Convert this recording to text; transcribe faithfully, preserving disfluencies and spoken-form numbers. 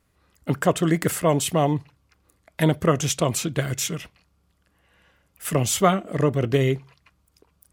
een katholieke Fransman en een protestantse Duitser. François Roberdet,